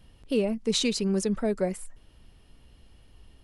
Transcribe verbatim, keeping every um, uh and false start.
Here, the shooting was in progress.